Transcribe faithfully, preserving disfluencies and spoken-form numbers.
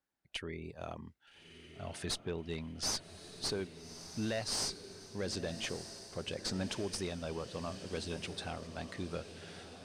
factory, um, office buildings, so less residential projects. And then towards the end I worked on a, a residential tower in Vancouver.